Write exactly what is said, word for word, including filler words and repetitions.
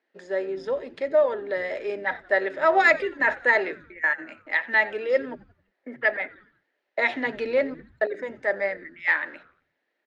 زي ذوقي كده ولا ايه؟ نختلف، هو اكيد نختلف يعني، احنا جيلين مختلفين تمام. احنا جيلين مختلفين تماما يعني.